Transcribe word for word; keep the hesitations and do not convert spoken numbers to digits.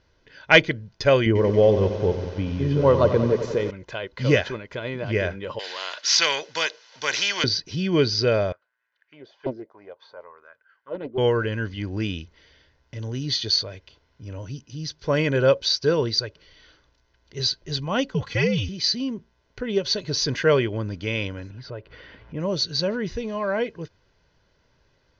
I could tell you what a Waldo quote would be. He's more like a Nick Saban type coach yeah. when it comes. He's not yeah. giving you a whole lot. So, but but he was he was uh, he was physically upset over that. I'm gonna go over to interview Lee, and Lee's just like, you know, he he's playing it up still. He's like, is is Mike okay? He seemed pretty upset because Centralia won the game, and he's like, you know, is is everything all right with